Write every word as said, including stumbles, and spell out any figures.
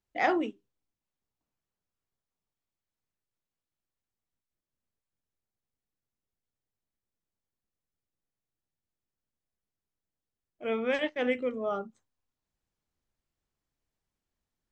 قوي. ربنا يخليكم لبعض.